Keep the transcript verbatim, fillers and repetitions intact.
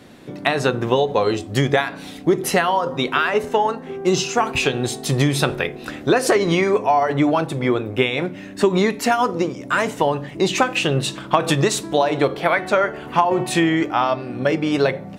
As a developers do that, we tell the iPhone instructions to do something. Let's say you are you want to build a game, so you tell the iPhone instructions how to display your character, how to um, maybe like